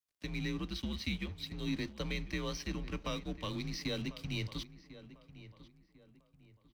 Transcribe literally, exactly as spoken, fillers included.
de mil euros de su bolsillo, sino directamente va a ser un prepago o pago inicial de quinientos